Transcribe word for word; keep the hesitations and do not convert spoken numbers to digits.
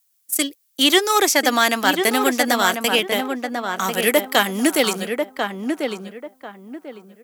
ഇരുന്നൂറ് ശതമാനം വർധനവുണ്ടെന്ന വാർത്ത കേട്ട് അവരുടെ കണ്ണു തെളിഞ്ഞു കണ്ണു തെളിഞ്ഞു കണ്ണു തെളിഞ്ഞു